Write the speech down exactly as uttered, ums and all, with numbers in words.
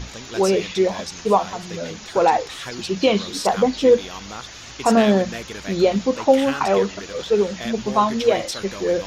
我也是很希望他们能过来就是见识一下，但是他们语言不通，还有什么各种父母不方便，其实